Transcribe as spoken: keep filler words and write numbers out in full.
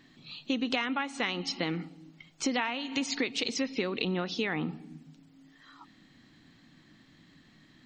He began by saying to them, "Today this scripture is fulfilled in your hearing."